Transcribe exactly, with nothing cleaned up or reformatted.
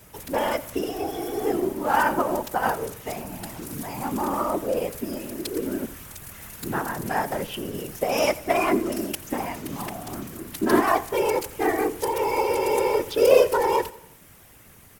But you, I hope I will stand, Mama, with you. My mother, she said, stand weeks and mourn. My sister said, she slept